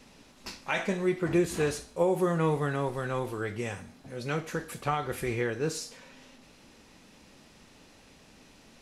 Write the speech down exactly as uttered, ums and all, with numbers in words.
I can reproduce this over and over and over and over again. There's no trick photography here. This